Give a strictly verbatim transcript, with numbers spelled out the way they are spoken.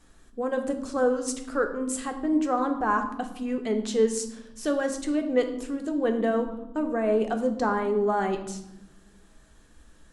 One of the closed curtains had been drawn back a few inches so as to admit through the window a ray of the dying light.